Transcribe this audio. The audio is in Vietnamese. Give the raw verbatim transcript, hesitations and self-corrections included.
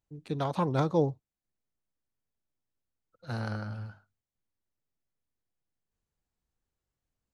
Cái nó thằng đó hả cô? À,